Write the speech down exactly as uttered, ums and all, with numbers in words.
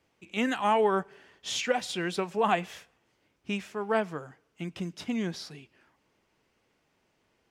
In our stressors of life, He forever and continuously